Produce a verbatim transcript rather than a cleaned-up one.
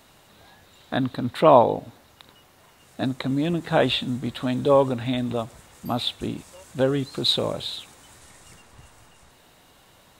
and control, and communication between dog and handler must be very precise.